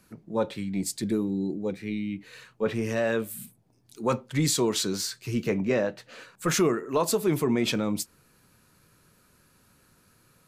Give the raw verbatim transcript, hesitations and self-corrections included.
what he needs to do, what he, what he have, what resources he can get. For sure, lots of information. Um,